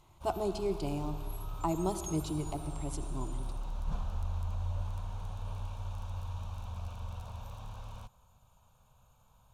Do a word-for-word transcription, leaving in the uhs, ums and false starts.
But my dear Dale, I must mention it at the present moment.